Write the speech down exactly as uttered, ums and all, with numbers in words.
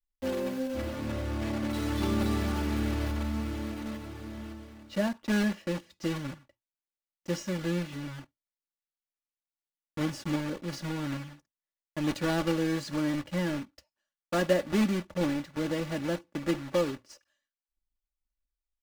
Chapter fifteen. Disillusion. Once more it was morning, and the travelers were encamped by that reedy point where they had left the big boats